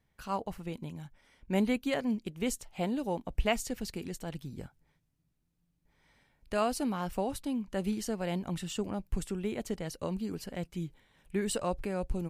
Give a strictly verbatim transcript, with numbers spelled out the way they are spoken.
krav og forventninger, men det giver den et vist handlerum og plads til forskellige strategier. Der er også meget forskning, der viser, hvordan organisationer postulerer til deres omgivelser, at de løser opgaver på